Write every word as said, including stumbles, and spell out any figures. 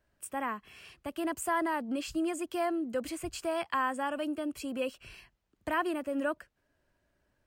stará. Tak je napsána dnešním jazykem, dobře se čte a zároveň ten příběh právě na ten rok